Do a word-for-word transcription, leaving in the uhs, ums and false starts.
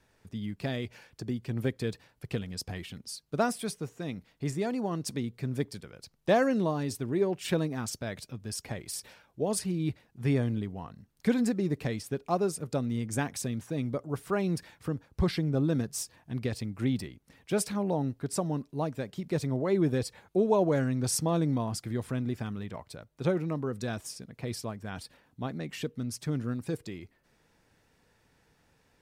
the U K to be convicted for killing his patients. But that's just the thing. He's the only one to be convicted of it. Therein lies the real chilling aspect of this case. Was he the only one? Couldn't it be the case that others have done the exact same thing but refrained from pushing the limits and getting greedy? Just how long could someone like that keep getting away with it, all while wearing the smiling mask of your friendly family doctor? The total number of deaths in a case like that might make Shipman's two hundred fifty